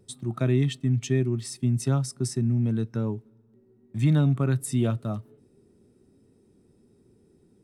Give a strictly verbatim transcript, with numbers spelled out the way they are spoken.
nostru care ești în ceruri, sfințească-se numele Tău. Vină împărăția Ta.